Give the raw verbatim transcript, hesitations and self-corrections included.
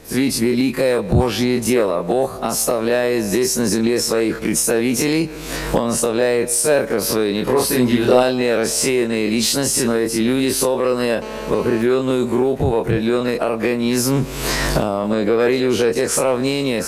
Ведь великое Божье дело. Бог оставляет здесь на земле своих представителей. Он оставляет церковь свою, не просто индивидуальные рассеянные личности, но эти люди, собранные в определенную группу, в определенный организм. Мы говорили уже о тех сравнениях,